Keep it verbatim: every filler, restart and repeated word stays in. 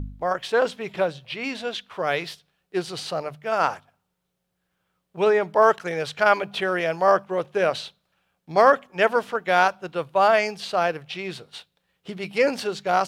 Mark says, because Jesus Christ is the Son of God. William Barclay, in his commentary on Mark, wrote this: Mark never forgot the divine side of Jesus. He begins his gospel